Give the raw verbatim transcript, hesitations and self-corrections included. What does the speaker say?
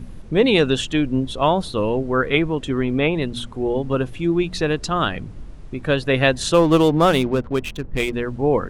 Many of the students also were able to remain in school but a few weeks at a time because they had so little money with which to pay their board.